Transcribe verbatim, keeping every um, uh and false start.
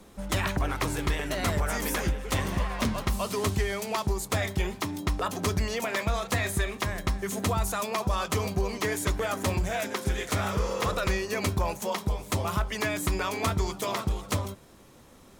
Okay, what was packing? Lapu me, my name will test him. If you want someone about Jumbo, get a square from head to the cloud. What a name comfort, my happiness now, what do talk.